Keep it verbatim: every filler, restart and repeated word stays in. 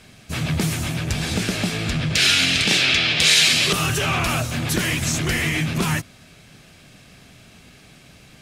Murder takes me by